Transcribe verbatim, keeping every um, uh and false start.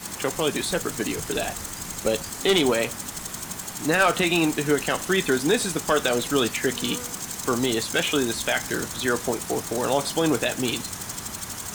which I'll probably do a separate video for that. But anyway, now taking into account free throws, and this is the part that was really tricky for me, especially this factor of zero point four four, and I'll explain what that means.